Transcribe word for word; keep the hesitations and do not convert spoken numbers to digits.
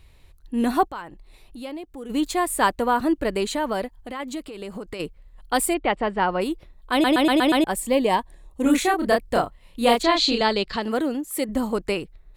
नहपान याने पूर्वीच्या सातवाहन प्रदेशावर राज्य केले होते, असे त्याचा जावई आणि असलेल्या ऋषभदत्त याच्या शिलालेखांवरून सिद्ध होते.